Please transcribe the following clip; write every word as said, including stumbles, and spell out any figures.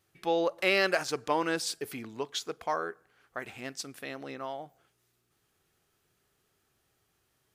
people, and as a bonus, if he looks the part, right, handsome family and all.